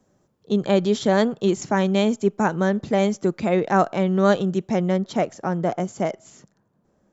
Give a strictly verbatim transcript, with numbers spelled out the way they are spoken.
in addition its finance department plans to carry out annual independent checks on the assets